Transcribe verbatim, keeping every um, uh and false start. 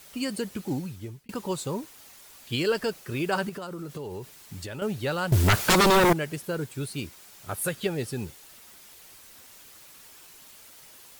జాతీయ జట్టుకు ఎంపిక కోసం కీలక క్రీడాధికారులతో జనం ఎలా నక్కవనాలు నటిస్తారో చూసి అసహ్యం వేసింది.